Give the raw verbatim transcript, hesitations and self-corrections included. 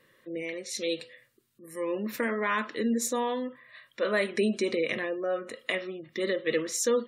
managed to make room for rap in the song, but like they did it and I loved every bit of it. It was so